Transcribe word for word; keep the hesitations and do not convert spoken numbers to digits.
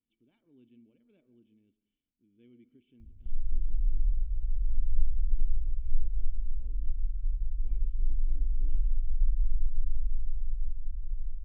for that religion, whatever that religion is, they would be Christians, and I encourage them to do that. All right, let's keep track. God is all-powerful and all-loving. Why does he require blood?